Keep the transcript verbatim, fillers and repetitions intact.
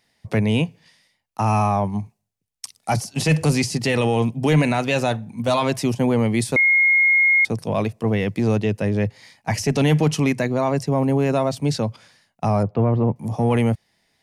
a, a všetko zistíte, lebo budeme nadviazať, veľa vecí už nebudeme vysvetľovali v prvej epizóde, takže ak ste to nepočuli, tak veľa vecí vám nebude dávať smysl. Ale to hovoríme